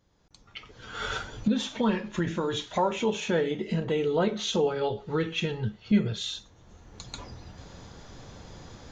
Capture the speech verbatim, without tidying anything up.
This plant prefers partial shade and a light soil rich in humus.